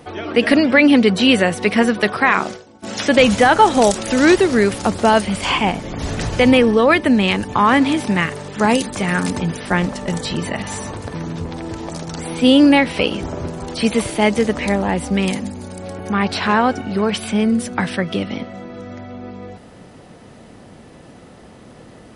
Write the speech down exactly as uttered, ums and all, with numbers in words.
They couldn't bring him to Jesus because of the crowd. So they dug a hole through the roof above his head. Then they lowered the man on his mat right down in front of Jesus. Seeing their faith, Jesus said to the paralyzed man, "My child, your sins are forgiven."